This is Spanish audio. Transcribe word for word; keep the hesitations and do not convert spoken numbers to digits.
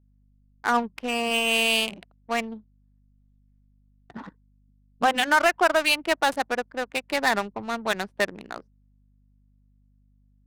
Aunque, bueno, bueno, no recuerdo bien qué pasa, pero creo que quedaron como en buenos términos.